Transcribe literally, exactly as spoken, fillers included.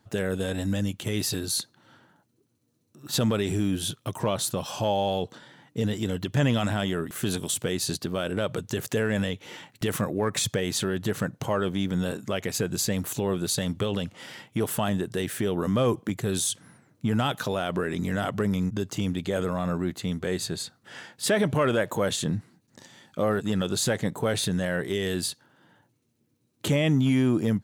there that in many cases, somebody who's across the hall in a, you know, depending on how your physical space is divided up, but if they're in a different workspace or a different part of even the, like I said, the same floor of the same building, you'll find that they feel remote because you're not collaborating. You're not bringing the team together on a routine basis. Second part of that question, or, you know, the second question there is, can you improve